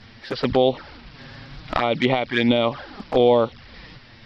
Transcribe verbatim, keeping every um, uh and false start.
accessible, I'd be happy to know. Or